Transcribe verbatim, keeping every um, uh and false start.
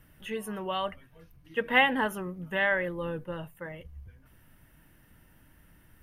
countries in the world, Japan has a very low birth rate.